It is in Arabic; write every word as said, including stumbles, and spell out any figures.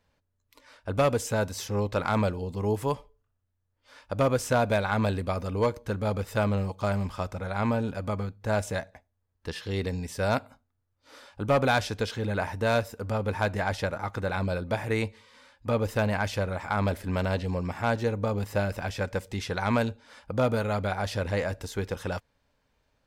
الباب السادس شروط العمل وظروفه. الباب السابع العمل لبعض الوقت. الباب الثامن الوقاية من مخاطر العمل. الباب التاسع تشغيل النساء. الباب العاشر تشغيل الأحداث. الباب الحادي عشر عقد العمل البحري. الباب الثاني عشر عمل في المناجم والمحاجر. الباب الثالث عشر تفتيش العمل. الباب الرابع عشر هيئة تسوية الخلاف.